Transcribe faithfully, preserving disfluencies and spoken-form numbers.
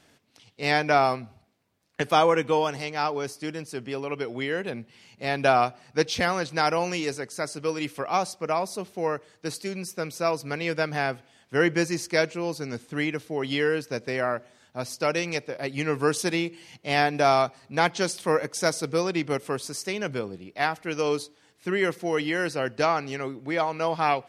And um, if I were to go and hang out with students, it would be a little bit weird. And, and uh, the challenge not only is accessibility for us, but also for the students themselves. Many of them have very busy schedules in the three to four years that they are uh, studying at, the, at university. And uh, not just for accessibility, but for sustainability. After those three or four years are done, you know, we all know how